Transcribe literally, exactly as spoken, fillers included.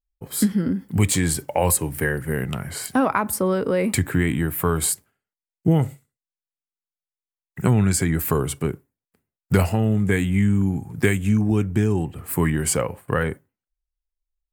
mm-hmm. which is also very, very nice. Oh, absolutely. To create your first, well, I don't want to say your first, but the home that you that you would build for yourself, right?